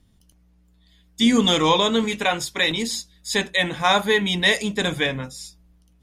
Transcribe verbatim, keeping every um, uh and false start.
Tiun rolon mi transprenis, sed enhave mi ne intervenas.